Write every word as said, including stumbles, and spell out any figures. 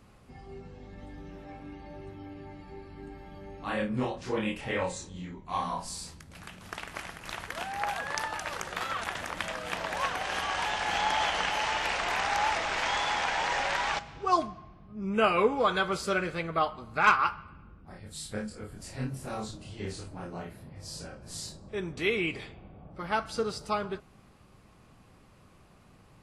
I am not joining Chaos, you ass. Well, no, I never said anything about that. I have spent over ten thousand years of my life in his service. Indeed. Perhaps it is time to...